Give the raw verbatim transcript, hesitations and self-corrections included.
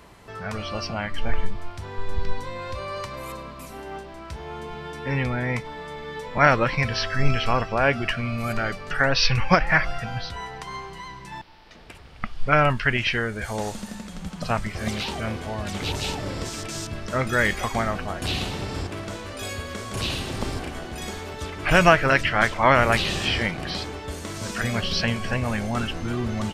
That was less than I expected. Anyway, wow, looking at the screen, there's a lot of lag between when I press and what happens. But I'm pretty sure the whole stoppy thing is done for. And oh great, Pokemon outline. I don't like Electrike, why would I like Shinx? They're pretty much the same thing, only one is blue and one is